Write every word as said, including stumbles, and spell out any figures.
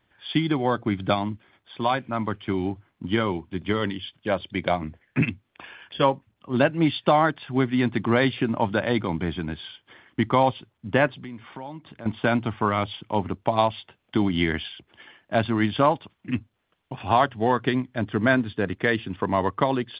See the work we've done. Slide number two. Yo, the journey's just begun. So let me start with the integration of the Aegon business, because that's been front and center for us over the past two years. As a result of hard working and tremendous dedication from our colleagues,